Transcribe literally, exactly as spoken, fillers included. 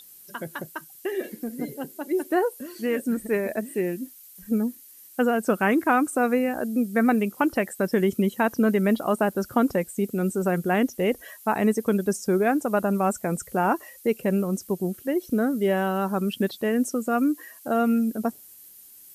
Wie, wie ist das? Nee, das müsst ihr erzählen. Also als du reinkamst, da wir, wenn man den Kontext natürlich nicht hat, ne, den Mensch außerhalb des Kontexts sieht und es ist ein Blind Date, war eine Sekunde des Zögerns, aber dann war es ganz klar, wir kennen uns beruflich, ne, wir haben Schnittstellen zusammen. Ähm, was